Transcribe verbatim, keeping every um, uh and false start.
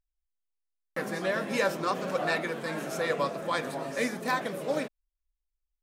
In there, he has nothing but negative things to say about the fighters, and he's attacking Floyd.